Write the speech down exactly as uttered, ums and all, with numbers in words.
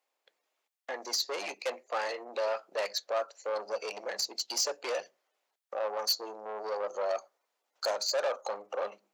And this way you can find uh, the X path for the elements which disappear uh, once we move our uh, cursor or control